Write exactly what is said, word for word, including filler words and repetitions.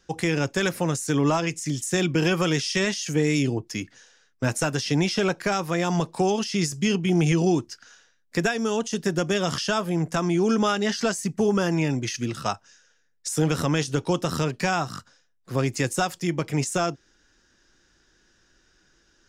בוקר הטלפון הסלולרי צלצל ברבע לשש והעיר אותי. מהצד השני של הקו היה מקור שהסביר במהירות. כדאי מאוד שתדבר עכשיו עם תמי אולמן, יש לה סיפור מעניין בשבילך. עשרים וחמש דקות אחר כך כבר התייצבתי בכניסה